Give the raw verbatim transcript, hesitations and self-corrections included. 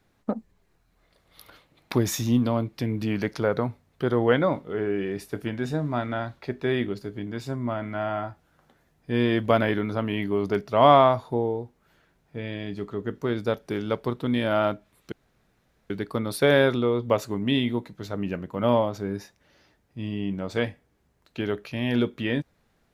Pues sí, no, entendible, claro. Pero bueno, eh, este fin de semana, ¿qué te digo? Este fin de semana eh, van a ir unos amigos del trabajo. Eh, yo creo que puedes darte la oportunidad pues, de conocerlos. Vas conmigo, que pues a mí ya me conoces. Y no sé, quiero que lo pienses.